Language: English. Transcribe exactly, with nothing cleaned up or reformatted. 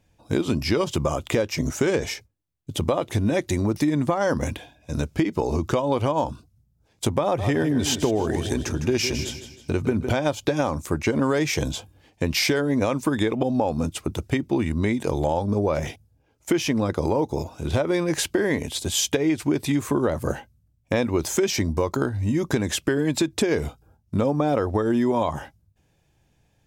isn't just about catching fish. It's about connecting with the environment and the people who call it home. It's about hearing the stories and traditions that have been passed down for generations and sharing unforgettable moments with the people you meet along the way. Fishing like a local is having an experience that stays with you forever. And with Fishing Booker, you can experience it too, no matter where you are.